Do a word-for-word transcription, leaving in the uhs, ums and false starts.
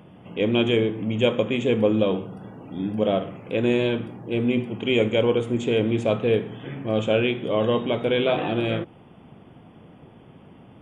એમના જે બીજા પતિ છે બલ્લવ બરાર, એને એમની પુત્રી અગિયાર વર્ષની છે એમની સાથે શારીરિક અડપલા કરેલા અને